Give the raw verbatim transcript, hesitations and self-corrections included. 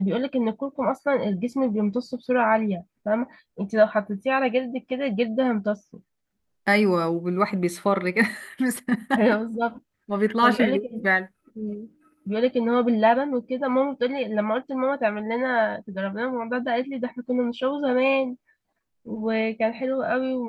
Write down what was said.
بيقولك ان الكركم اصلا الجسم بيمتصه بسرعه عاليه، فاهمه؟ انت لو حطيتيه على جلدك كده الجلد هيمتصه. ايوه، والواحد بيصفر كده بس ايوه بالظبط. ما هو بيطلعش اللي بيقولك إن- فعلا. بيقولك ان هو باللبن وكده. ماما بتقولي لما قلت لماما تعمل لنا تجرب لنا الموضوع ده، قالت لي ده احنا كنا بنشربه زمان وكان حلو قوي